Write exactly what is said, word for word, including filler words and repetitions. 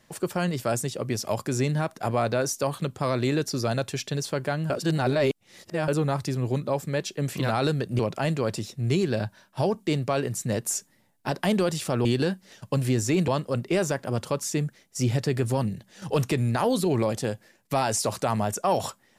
aufgefallen, ich weiß nicht, ob ihr es auch gesehen habt, aber da ist doch eine Parallele zu seiner Tischtennis-Vergangenheit. Der also nach diesem Rundlauf-Match im Finale ja. mit dort eindeutig, Nele haut den Ball ins Netz, hat eindeutig verloren und wir sehen dort und er sagt aber trotzdem, sie hätte gewonnen. Und genauso, Leute, war es doch damals auch.